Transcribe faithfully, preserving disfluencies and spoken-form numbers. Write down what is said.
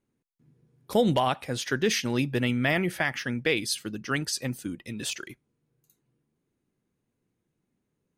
Kulmbach has traditionally been a manufacturing base for the drinks and food industry.